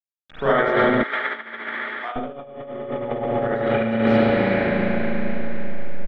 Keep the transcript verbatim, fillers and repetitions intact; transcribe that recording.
Christ.